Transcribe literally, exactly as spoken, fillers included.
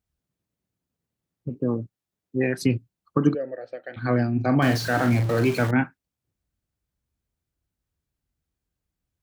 Betul. Iya sih, aku juga merasakan hal yang sama ya sekarang ya, apalagi karena